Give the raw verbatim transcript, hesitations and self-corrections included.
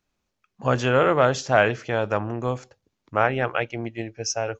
ماجرا رو براش تعریف کردم. اون گفت مریم اگه میدونی پسر